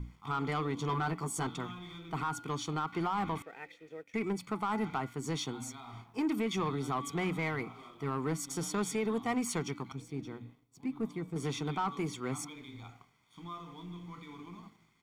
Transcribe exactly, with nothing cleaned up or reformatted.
Palmdale Regional Medical Center. The hospital shall not be liable for actions or treatments provided by physicians. Individual results may vary. There are risks associated with any surgical procedure. Speak with your physician about these risks.